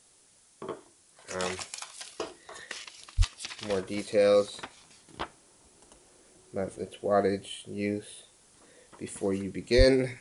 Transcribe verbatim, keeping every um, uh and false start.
Um, more details about its wattage use before you begin.